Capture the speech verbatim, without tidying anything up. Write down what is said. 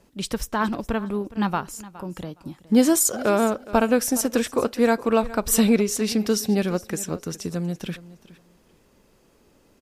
Když to vztáhnu opravdu na vás konkrétně. Mně zas uh, paradoxně se trošku otvírá kudla v kapse, když slyším to směřovat ke svatosti. To mě trošku